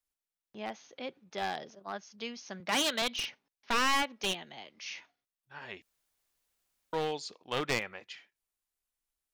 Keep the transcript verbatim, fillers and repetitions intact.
Yes, it does. And let's do some damage. Five damage. Nice. Rolls low damage.